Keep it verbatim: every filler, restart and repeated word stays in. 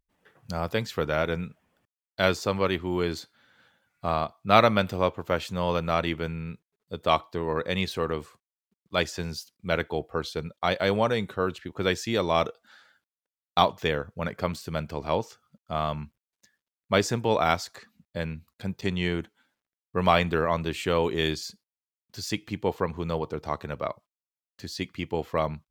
Uh, thanks for that. And as somebody who is uh, not a mental health professional and not even a doctor or any sort of licensed medical person, I, I want to encourage people because I see a lot out there when it comes to mental health. Um, my simple ask and continued reminder on the show is to seek people from who know what they're talking about, to seek people from